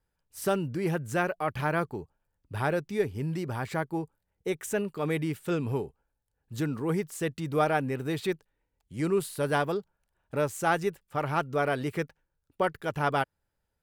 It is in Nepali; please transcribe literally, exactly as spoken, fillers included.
सन् दुई हजार अठाह्रको भारतीय हिन्दी भाषाको एक्सन कमेडी फिल्म हो जुन रोहित सेट्टीद्वारा निर्देशित युनुस सजावल र साजिद फरहादद्वारा लिखित पटकथाबाट